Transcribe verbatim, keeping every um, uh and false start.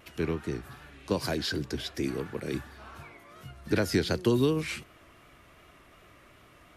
Espero que cojáis el testigo por ahí. Gracias a todos.